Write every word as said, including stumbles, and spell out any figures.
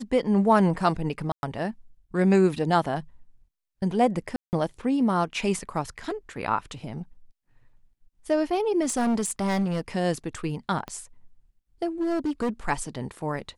bitten one company commander, removed another, and led the colonel a three-mile chase across country after him. So if any misunderstanding occurs between us, there will be good precedent for it.